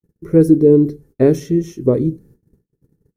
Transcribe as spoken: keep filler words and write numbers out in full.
President Ashish Vaid